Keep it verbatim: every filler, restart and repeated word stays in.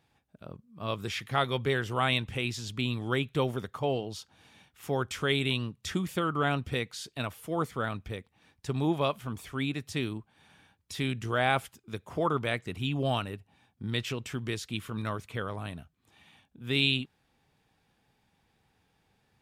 uh, of the Chicago Bears, Ryan Pace, is being raked over the coals for trading two third-round picks and a fourth-round pick to move up from three to two to draft the quarterback that he wanted, Mitchell Trubisky from North Carolina. The